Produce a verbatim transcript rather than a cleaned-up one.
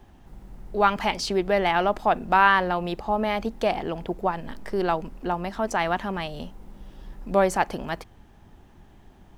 วางแผนชีวิตไว้แล้วเราผ่อนบ้านเรามีพ่อแม่ที่แก่ลงทุกวันอะคือเราเราไม่เข้าใจว่าทำไมบริษัทถึงมา